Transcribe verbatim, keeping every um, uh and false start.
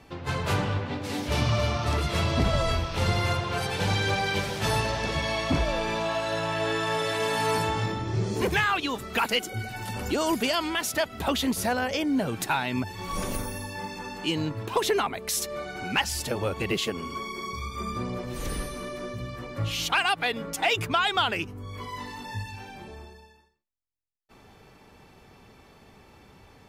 Now you've got it! You'll be a master potion seller in no time. In Potionomics, Masterwork Edition. Shut up and take my money!